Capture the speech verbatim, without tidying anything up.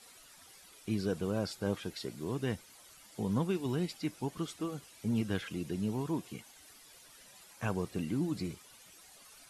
И за два оставшихся года у новой власти попросту не дошли до него руки. А вот люди...